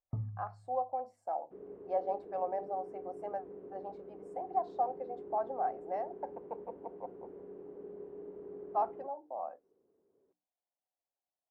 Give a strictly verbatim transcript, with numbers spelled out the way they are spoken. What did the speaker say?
a sua condição. E a gente, pelo menos, eu não sei você, mas a gente vive sempre achando que a gente pode mais, né? Só que não pode.